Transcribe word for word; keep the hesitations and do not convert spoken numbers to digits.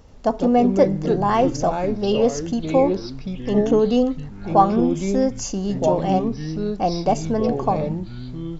documented the lives of various people, including Huang Shiqi Joan and Desmond Kon.